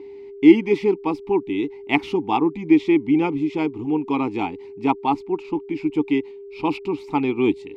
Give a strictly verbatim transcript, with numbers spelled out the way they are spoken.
এই দেশের পাসপোর্টে একশো বারোটি দেশে বিনা ভিসায় ভ্রমণ করা যায়, যা পাসপোর্ট শক্তি সূচকে ষষ্ঠ স্থানে রয়েছে।